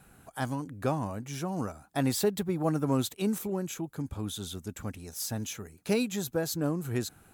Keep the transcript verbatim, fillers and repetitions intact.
avant-garde genre, and is said to be one of the most influential composers of the twentieth century. Cage is best known for his